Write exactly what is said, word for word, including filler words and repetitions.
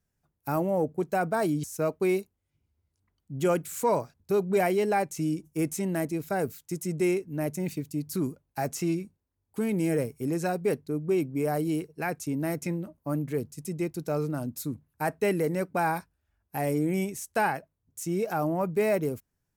Àwọn òkúta báyìí sọ pé George four tó gbé ayé láti eighteen ninety-five títí dé nineteen fifty-two àti queen rẹ̀ Elizabeth tó gbé ìgbé ayé láti nineteen hundred títí dé two thousand two. Àtẹ̀lé nípa àìrí star tí àwọn bẹ̀rẹ̀